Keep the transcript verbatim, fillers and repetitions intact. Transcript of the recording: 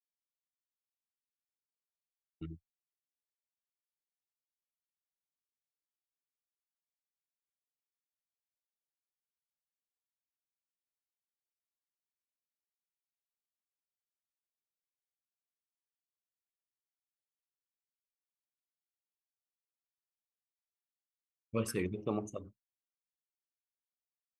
Mmh. Ouais, c'est exactement ça.